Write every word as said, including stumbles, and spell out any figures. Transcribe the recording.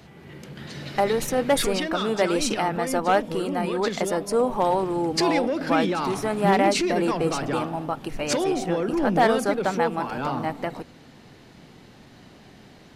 Először beszéljünk a művelési elmezavar kínaiul, ez a Zhou Lu Mo, vagy tűzönjárás, belépés a démonba kifejezésről. Itt határozottan megmondhatom nektek, hogy